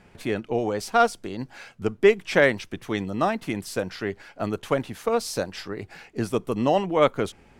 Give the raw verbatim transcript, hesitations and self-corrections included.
and always has been. The big change between the nineteenth century and the twenty-first century is that the non-workers